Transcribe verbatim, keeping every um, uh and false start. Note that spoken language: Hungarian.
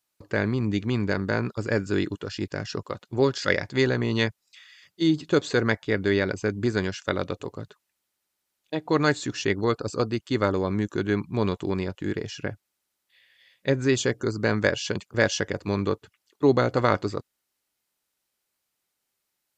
el mindig mindenben az edzői utasításokat. Volt saját véleménye, így többször megkérdőjelezett bizonyos feladatokat. Ekkor nagy szükség volt az addig kiválóan működő monotónia tűrésre. Edzések közben verseny, verseket mondott, próbálta változat.